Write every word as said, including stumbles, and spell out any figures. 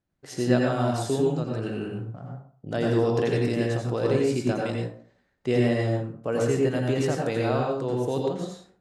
que se llama Zoom, donde el, ah, hay dos o tres que tienen esos poderes y también tienen, parece que tienen la pieza pegado todo fotos